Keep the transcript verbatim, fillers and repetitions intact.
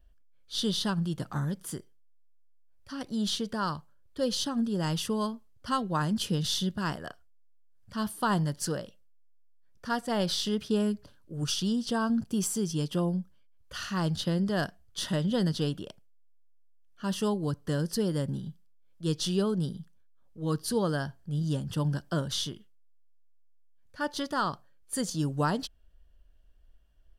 是上帝的儿子。他意识到对上帝来说，他完全失败了，他犯了罪。他在诗篇五十一章第四节中坦诚地承认了这一点。他说，我得罪了你，也只有你，我做了你眼中的恶事。他知道自己完全